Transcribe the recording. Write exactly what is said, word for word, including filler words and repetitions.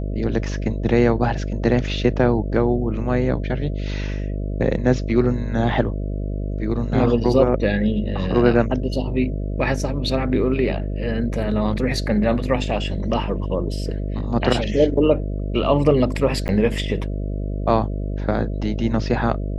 يقول لك اسكندرية وبحر اسكندرية في الشتاء والجو والمية ومش عارف ايه. آه، الناس بيقولوا انها حلوة، بيقولوا انها ما خروجة بالظبط يعني. خروجة آه، جامدة. حد صاحبي واحد صاحبي بصراحة بيقول لي يعني انت لو هتروح اسكندرية ما تروحش عشان بحر خالص. ما عشان كده تروحش. بقول لك الافضل انك تروح اسكندرية في الشتاء. اه، فدي دي نصيحة